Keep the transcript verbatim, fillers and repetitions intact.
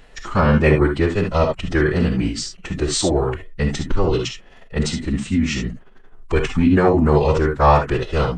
And they were given up to their enemies, to the sword, and to pillage, and to confusion. But we know no other God but him,